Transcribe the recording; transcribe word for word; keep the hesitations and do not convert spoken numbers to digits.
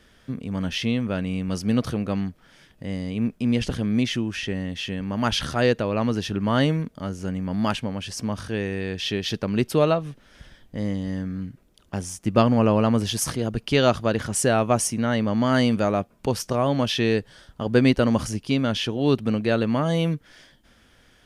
עם אנשים, ואני מזמין אתכם גם, אם, אם יש לכם מישהו ש, שממש חי את העולם הזה של מים, אז אני ממש ממש אשמח ש, שתמליצו עליו. אז דיברנו על העולם הזה של שחייה בקרח, ועל יחסי אהבה סיני עם המים, ועל הפוסט-טראומה שהרבה מאיתנו מחזיקים מהשירות בנוגע למים.